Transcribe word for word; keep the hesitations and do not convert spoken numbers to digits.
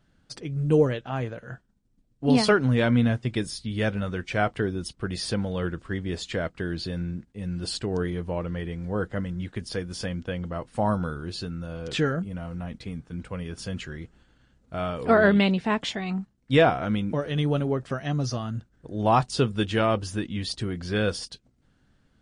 ignore it either. Well, yeah. certainly. I mean, I think it's yet another chapter that's pretty similar to previous chapters in, in the story of automating work. I mean, you could say the same thing about farmers in the sure. you know nineteenth and twentieth century, uh, or, or manufacturing. Yeah, I mean, or anyone who worked for Amazon. Lots of the jobs that used to exist